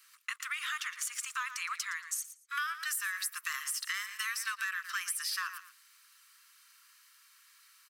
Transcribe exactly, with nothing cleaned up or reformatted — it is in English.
and three hundred sixty-five day returns. Mom deserves the best, and there's no better place to shop.